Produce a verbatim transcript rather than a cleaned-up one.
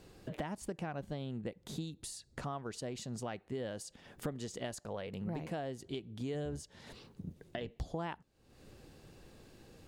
That's the kind of thing that keeps conversations like this from just escalating, right. because it gives a platform